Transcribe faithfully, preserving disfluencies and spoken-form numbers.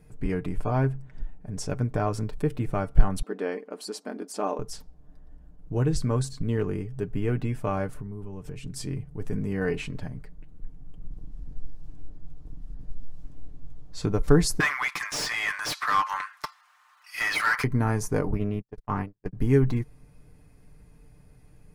of B O D five and seven thousand fifty-five pounds per day of suspended solids. What is most nearly the B O D five removal efficiency within the aeration tank? So the first thing we can see in this problem is recognize that we need to find the B O D